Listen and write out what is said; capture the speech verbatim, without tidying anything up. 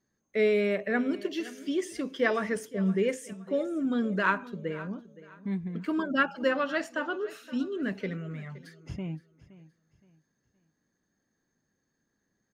Eh, era muito difícil que ela respondesse com o mandato dela, Uhum. porque o mandato dela já estava no fim naquele momento. Sim.